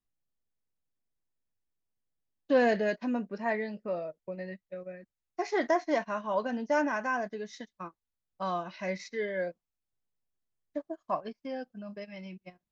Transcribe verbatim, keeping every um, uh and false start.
对对，他们不太认可国内的学位，但是但是也还好，我感觉加拿大的这个市场，呃，还是是会好一些，可能北美那边。